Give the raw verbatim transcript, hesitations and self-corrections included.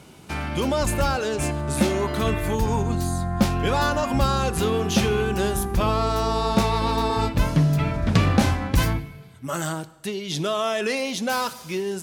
Du machst alles so konfus. Wir waren noch mal so ein schönes Paar. Man hat dich neulich Nacht gesehen.